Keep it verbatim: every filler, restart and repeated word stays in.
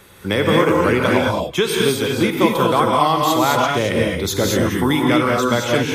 Neighborhood and ready to help. Just visit leaf filter dot com slash day to schedule your free gutter inspection